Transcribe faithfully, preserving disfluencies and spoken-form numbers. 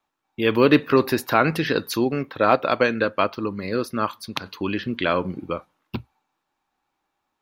Er wurde protestantisch erzogen, trat aber in der Bartholomäusnacht zum katholischen Glauben über.